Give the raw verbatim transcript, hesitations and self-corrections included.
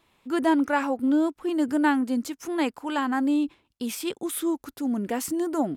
गोदान ग्राहकनो फैनो गोनां दिन्थिफुंनायखौ लानानै एसे उसु खुथु मोनगासिनो दं।